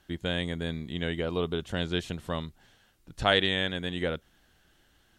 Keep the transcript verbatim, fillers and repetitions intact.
thing, and then, you know, you got a little bit of transition from the tight end, and then you got a